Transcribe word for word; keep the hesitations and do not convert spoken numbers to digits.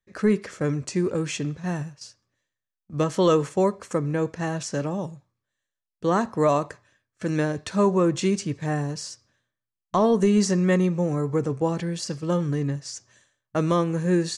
Creek from Two Ocean Pass, Buffalo Fork from no pass at all, Black Rock from the Towojiti Pass. All these and many more were the waters of loneliness, among whose